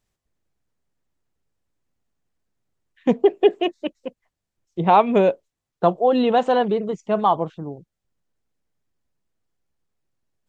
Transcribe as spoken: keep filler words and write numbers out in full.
يا عم، طب قول لي مثلا بيلبس كام مع برشلونة؟